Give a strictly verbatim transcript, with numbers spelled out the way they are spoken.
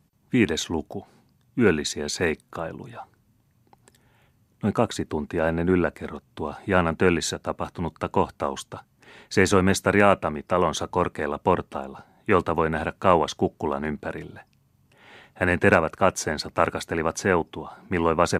Viides luku. Yöllisiä seikkailuja. Noin kaksi tuntia ennen ylläkerrottua Jaanan töllissä tapahtunutta kohtausta seisoi mestari Aatami talonsa korkeilla portailla, jolta voi nähdä kauas kukkulan ympärille. Hänen terävät katseensa tarkastelivat seutua, milloin vasemmalla